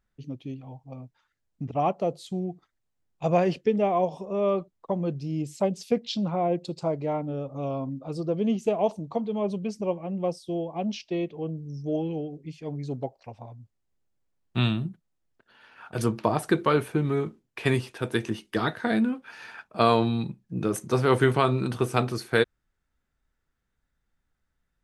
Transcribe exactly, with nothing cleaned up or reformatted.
ich natürlich auch äh, einen Draht dazu. Aber ich bin da auch äh, Comedy, Science Fiction halt total gerne. Ähm, also da bin ich sehr offen. Kommt immer so ein bisschen drauf an, was so ansteht und wo ich irgendwie so Bock drauf habe. Mhm. Also Basketballfilme kenne ich tatsächlich gar keine. Ähm, das das wäre auf jeden Fall ein interessantes Feld.